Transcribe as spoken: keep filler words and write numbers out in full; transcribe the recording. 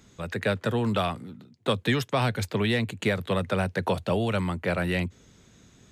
Te käytte rundaa. Te olette just vähän aikaa ollut jenkkikiertueella, te lähdette kohta uudemman kerran jenk...